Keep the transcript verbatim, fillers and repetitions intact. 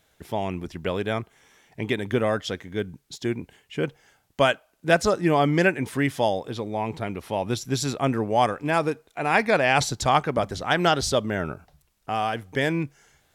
you're falling with your belly down and getting a good arch like a good student should. But that's a, you know, a minute in free fall is a long time to fall. This this is underwater. Now that, and I got asked to talk about this. I'm not a submariner. Uh, I've been